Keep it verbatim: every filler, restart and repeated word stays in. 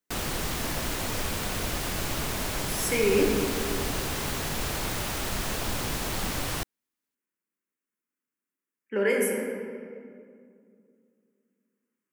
Sí. Florencia.